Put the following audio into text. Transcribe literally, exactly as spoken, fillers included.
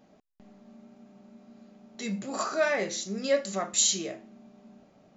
ты бухаешь нет вообще